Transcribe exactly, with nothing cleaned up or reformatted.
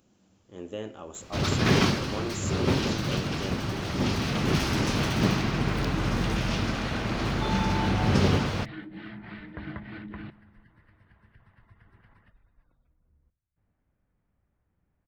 And then I was outside and the morning sun was very gentle.